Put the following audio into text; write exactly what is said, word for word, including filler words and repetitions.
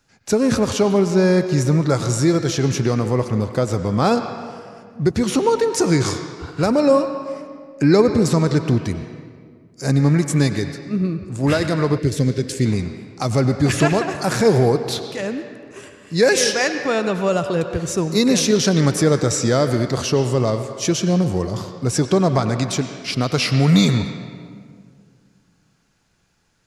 צריך לחשוב על זה כהזדמנות להחזיר את השירים של יונה וולך למרכז הבמה, בפרסומות אם צריך. למה לא? לא בפרסומת לטוטים. אני ממליץ נגד. ואולי גם לא בפרסומת לתפילין. אבל בפרסומות אחרות... כן. יש... ואין פה יונה וולך לפרסום. הנה שיר שאני מציע לתעשייה, ואירית לחשוב עליו, שיר של יונה וולך, לסרטון הבא, נגיד של שנת ה-שמונים.